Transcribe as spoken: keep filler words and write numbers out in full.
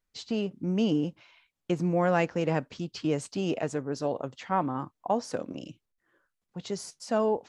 she, me, is more likely to have P T S D as a result of trauma, also me, which is so